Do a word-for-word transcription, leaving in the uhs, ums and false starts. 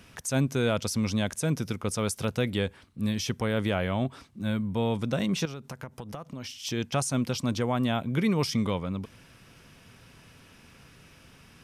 akcenty, a czasem już nie akcenty, tylko całe strategie się pojawiają, bo wydaje mi się, że taka podatność czasem też na działania greenwashingowe, no bo